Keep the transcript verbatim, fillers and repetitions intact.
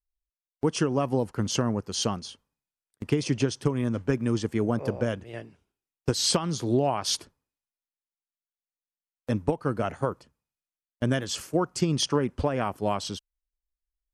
What's your level of concern with the Suns? In case you're just tuning in, the big news if you went oh, to bed. Man. The Suns lost, and Booker got hurt. And that is fourteen straight playoff losses